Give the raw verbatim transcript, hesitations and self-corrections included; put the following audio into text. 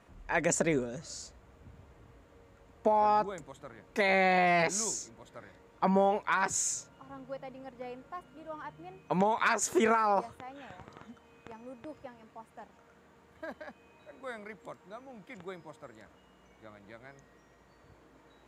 agak serius. Podcast. Lu imposternya. Among Us. Orang gue tadi ngerjain tas di ruang admin. Among Us viral. Biasanya ya, yang nuduh yang imposter. Kan gue yang report, nggak mungkin gue imposternya. Jangan-jangan